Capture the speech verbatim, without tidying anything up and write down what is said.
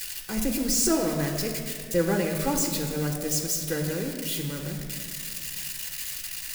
I think it was so romantic. They're running across each other like this, Missus Burglary, she murmured.